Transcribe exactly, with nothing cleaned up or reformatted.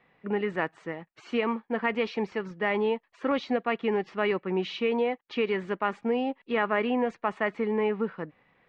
Сигнализация. Всем, находящимся в здании, срочно покинуть свое помещение через запасные и аварийно-спасательные выходы.